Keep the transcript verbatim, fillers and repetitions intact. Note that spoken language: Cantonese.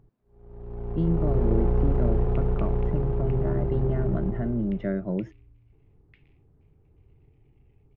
邊個會知道北角清風街邊間雲吞麵最好食